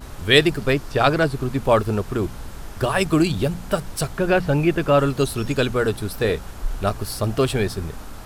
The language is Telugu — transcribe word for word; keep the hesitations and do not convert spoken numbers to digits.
వేదికపై త్యాగరాజ కృతి పాడుతున్నప్పుడు గాయకుడు ఎంత చక్కగా సంగీతకారులతో శృతి కలిపాడో చూస్తే నాకు సంతోషం వేసింది.